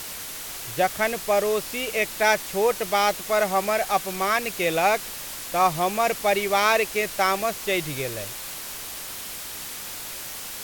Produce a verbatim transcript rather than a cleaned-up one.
जखन पड़ोसी एकटा छोट बात पर हमर अपमान केलक तऽ हमर परिवारकेँ तामस चढ़ि गेलै।